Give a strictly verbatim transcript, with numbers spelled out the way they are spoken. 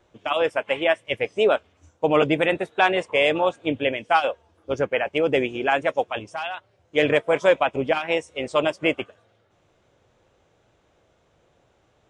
resultado de estrategias efectivas, como los diferentes planes que hemos implementado, los operativos de vigilancia focalizada y el refuerzo de patrullajes en zonas críticas.